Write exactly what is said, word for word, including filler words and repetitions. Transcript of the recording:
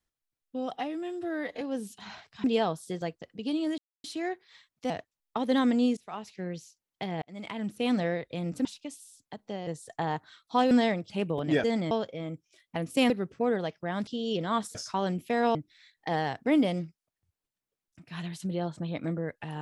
Well, I remember it was somebody else is like the beginning of this year that all the nominees for Oscars, uh, and then Adam Sandler and some at this uh, Hollywood there and table and yeah. then and Adam Sandler reporter like Round Key and Oscar, Colin Farrell, and, uh, Brendan. God, there was somebody else. I can't remember. Uh,